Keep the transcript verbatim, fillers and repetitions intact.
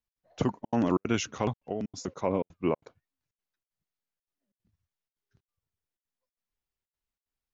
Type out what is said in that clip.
Took on a reddish color, almost the color of blood.